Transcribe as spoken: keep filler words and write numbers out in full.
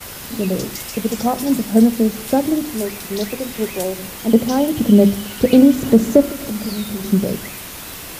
The Department of Home Affairs is struggling to make significant headway and declining to commit to any specific implementation date.